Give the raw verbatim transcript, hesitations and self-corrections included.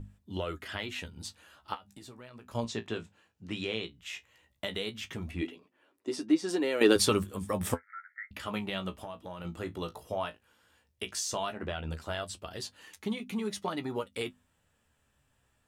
locations uh, is around the concept of the edge and edge computing. This, this is an area that's sort of coming down the pipeline and people are quite excited about in the cloud space. Can you can you explain to me what edge